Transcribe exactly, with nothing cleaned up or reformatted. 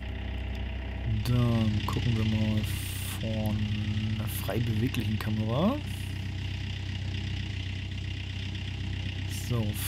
Dann gucken wir mal von einer frei beweglichen Kamera. So,